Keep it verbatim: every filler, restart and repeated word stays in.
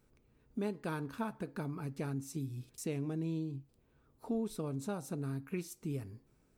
แม่นการฆาตกรรมอาจารย์สีแสงมณีครูสอนศาสนาคริสเตียน